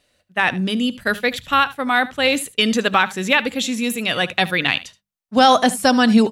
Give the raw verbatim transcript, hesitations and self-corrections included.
that mini Perfect pot from our place into the boxes. Yeah, because she's using it like every night. Well, as someone who